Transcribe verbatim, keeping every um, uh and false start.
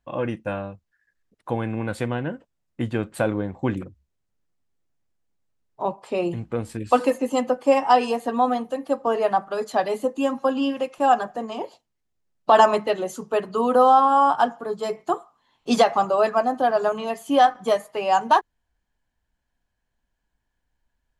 ahorita como en una semana y yo salgo en julio. Ok, porque Entonces, es que siento que ahí es el momento en que podrían aprovechar ese tiempo libre que van a tener para meterle súper duro a- al proyecto y ya cuando vuelvan a entrar a la universidad ya esté andando.